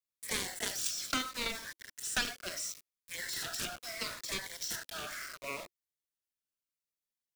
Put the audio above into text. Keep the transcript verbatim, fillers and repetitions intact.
在在西方呢 ，Cyprus 也常常会让家人想到河。